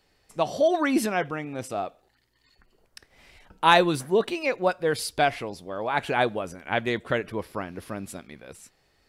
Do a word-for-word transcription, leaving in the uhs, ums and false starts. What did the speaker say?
The whole reason I bring this up, I was looking at what their specials were. Well, actually, I wasn't. I gave credit to a friend. A friend sent me this.